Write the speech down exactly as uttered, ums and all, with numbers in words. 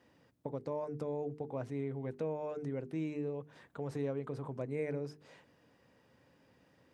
Un poco tonto, un poco así juguetón, divertido, cómo se lleva bien con sus compañeros.